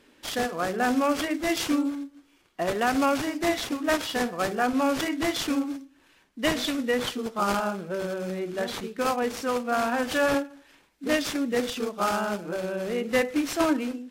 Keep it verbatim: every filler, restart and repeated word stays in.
Chèvre, elle a mangé des choux. Elle a mangé des choux, la chèvre, elle a mangé des choux. Des choux, des choux raves et de la chicorée sauvage. Des choux, des choux raves et des pissenlits.